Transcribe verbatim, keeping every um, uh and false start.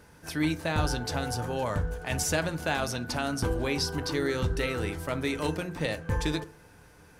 three thousand tons of ore and seven thousand tons of waste material daily from the open pit to the